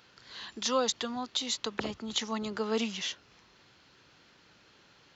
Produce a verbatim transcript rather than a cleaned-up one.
джой что молчишь что блядь ничего не говоришь